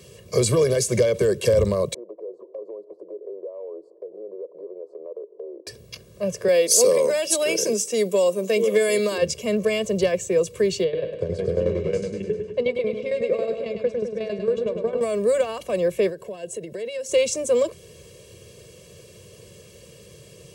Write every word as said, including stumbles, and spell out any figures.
It was really nice, the guy up there at Catamount, too, because I was only supposed to get eight hours, and he ended up giving us another eight. That's great. So, well, congratulations to you both, and thank well, you very thank much. You. Ken Brandt and Jack Seals, appreciate it. Thanks for having me. And you can hear the Oil Can Christmas Band's version of Run, Run, Rudolph on your favorite Quad City radio stations, and look